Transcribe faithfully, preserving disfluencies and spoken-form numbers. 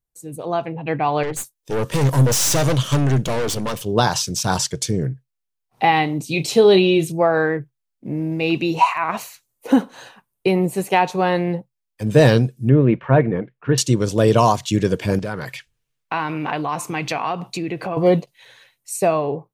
is eleven hundred dollars. They were paying almost seven hundred dollars a month less in Saskatoon. And utilities were maybe half in Saskatchewan. And then, newly pregnant, Christy was laid off due to the pandemic. Um, I lost my job due to COVID. So